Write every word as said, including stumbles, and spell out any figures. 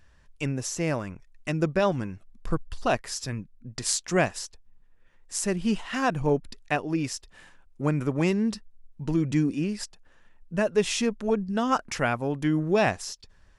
in the sailing, and the bellman, perplexed and distressed, said he had hoped, at least, when the wind blew due east, that the ship would not travel due west.